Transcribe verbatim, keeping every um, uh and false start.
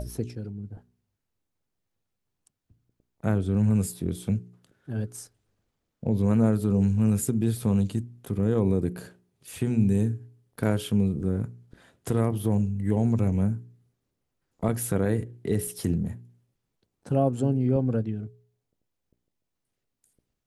seçiyorum burada. Erzurum Hınıs diyorsun. Evet. O zaman Erzurum Hınıs'ı bir sonraki tura yolladık. Şimdi karşımızda Trabzon Yomra mı? Aksaray Eskil mi? Trabzon Yomra diyorum.